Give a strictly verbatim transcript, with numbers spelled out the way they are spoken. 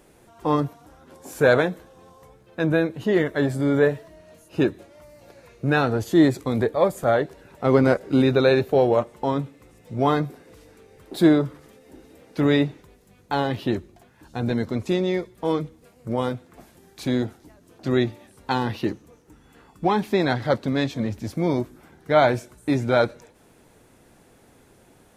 on seven, and then here I just do the hip. Now that she is on the outside, I'm gonna lead the lady forward on one, two, three, and hip. And then we continue on one, two, three, and hip. One thing I have to mention is this move, guys, is that